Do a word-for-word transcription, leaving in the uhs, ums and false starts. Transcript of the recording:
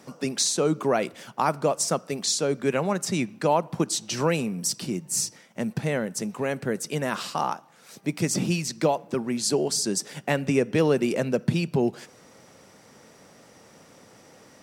something so great. I've got something so good. And I want to tell you, God puts dreams, kids and parents and grandparents, in our heart because he's got the resources and the ability and the people